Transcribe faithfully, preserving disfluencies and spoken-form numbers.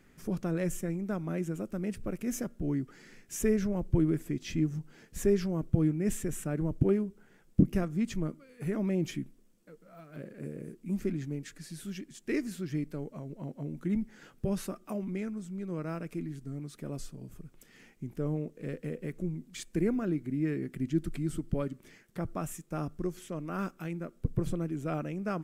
fortalece ainda mais exatamente para que esse apoio seja um apoio efetivo, seja um apoio necessário, um apoio que a vítima realmente, é, infelizmente, que se suje- esteve sujeita a, a, a um crime, possa ao menos minorar aqueles danos que ela sofra. Então, é, é, é com extrema alegria, acredito que isso pode capacitar, profissionar ainda, profissionalizar ainda